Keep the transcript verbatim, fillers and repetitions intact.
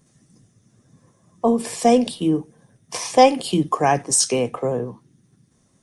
“Oh, thank you, thank you!” cried the Scarecrow.